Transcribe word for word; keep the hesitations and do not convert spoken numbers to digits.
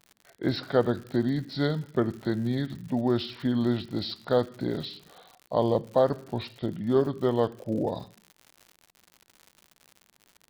Es caracteritzen per tenir dues files d'escàters a la part posterior de la cua.